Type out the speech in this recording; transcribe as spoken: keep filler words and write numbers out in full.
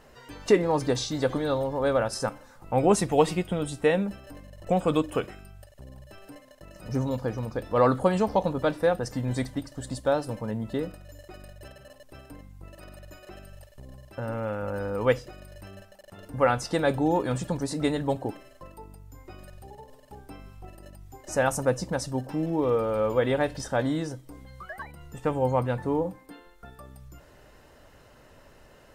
Quelle immense gâchis, dire combien d'un donjon. Ouais, voilà, c'est ça. En gros, c'est pour recycler tous nos items contre d'autres trucs. Je vais vous montrer, je vais vous montrer. Bon, alors, le premier jour, je crois qu'on peut pas le faire parce qu'il nous explique tout ce qui se passe, donc on est niqué. Euh. Ouais. Voilà, un ticket magot, et ensuite on peut essayer de gagner le banco. Ça a l'air sympathique, merci beaucoup. Euh, ouais, les rêves qui se réalisent. J'espère vous revoir bientôt.